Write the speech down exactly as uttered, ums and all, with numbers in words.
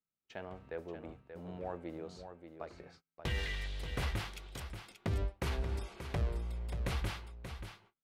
channel, there will channel, be there will more videos, more videos like this. Like this.